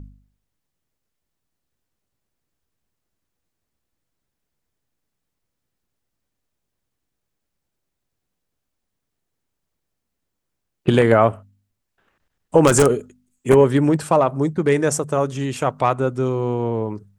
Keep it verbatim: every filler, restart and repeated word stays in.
Que legal. Oh, mas eu, eu ouvi muito falar muito bem dessa tal de Chapada do